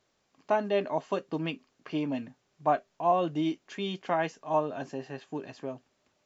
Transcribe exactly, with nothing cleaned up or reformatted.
Tan then offered to make payment but all the three tries all unsuccessful as well